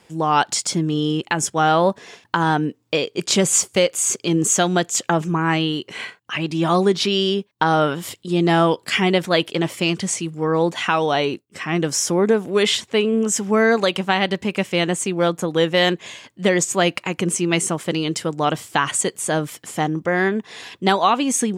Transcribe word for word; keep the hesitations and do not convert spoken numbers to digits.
lot to me as well. Um, it, it just fits in so much of my ideology of, you know, kind of like in a fantasy world, how I kind of sort of wish things were. Like if I had to pick a fantasy world to live in, there's like, I can see myself fitting into a lot of facets of Fennbirn. Now, obviously,